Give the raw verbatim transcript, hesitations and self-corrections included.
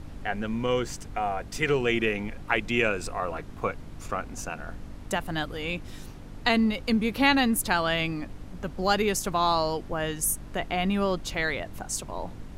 and the most uh, titillating ideas are like put front and center. Definitely. And in Buchanan's telling, the bloodiest of all was the annual Chariot Festival.